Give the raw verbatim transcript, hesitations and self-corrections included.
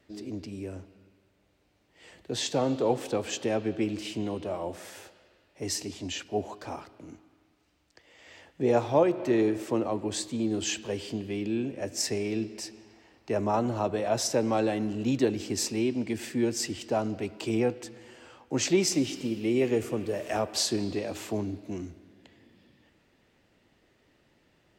in dir. Das stand oft auf Sterbebildchen oder auf hässlichen Spruchkarten. Wer heute von Augustinus sprechen will, erzählt, der Mann habe erst einmal ein liederliches Leben geführt, sich dann bekehrt und schließlich die Lehre von der Erbsünde erfunden.